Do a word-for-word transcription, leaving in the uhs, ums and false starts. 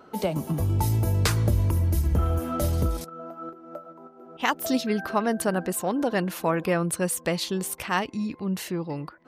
Denken. Herzlich willkommen zu einer besonderen Folge unseres Specials K I und Führung.